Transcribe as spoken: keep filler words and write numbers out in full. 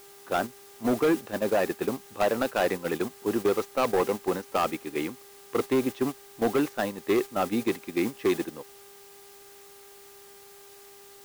ഖാൻ മുഗൾ ധനകാര്യത്തിലും ഭരണകാര്യങ്ങളിലും ഒരു വ്യവസ്ഥാബോധം പുനഃസ്ഥാപിക്കുകയും പ്രത്യേകിച്ചും മുഗൾ സൈന്യത്തെ നവീകരിക്കുകയും ചെയ്തിരുന്നു.